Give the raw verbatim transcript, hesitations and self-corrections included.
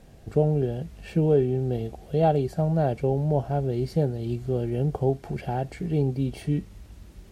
庄园是位于美国亚利桑那州莫哈维县的一个人口普查指定地区。